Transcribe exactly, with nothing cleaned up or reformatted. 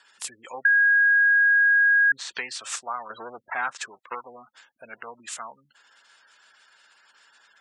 through the open space of flowers, a little path to a pergola, an adobe fountain.